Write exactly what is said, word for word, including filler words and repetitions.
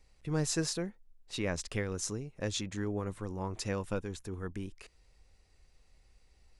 "You my sister?" she asked carelessly as she drew one of her long tail feathers through her beak.